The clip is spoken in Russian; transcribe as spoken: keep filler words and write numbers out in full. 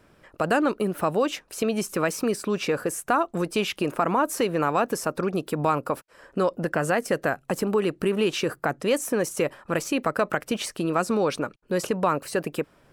По данным InfoWatch, в семидесяти восьми случаях из ста в утечке информации виноваты сотрудники банков. Но доказать это, а тем более привлечь их к ответственности, в России пока практически невозможно. Но если банк все-таки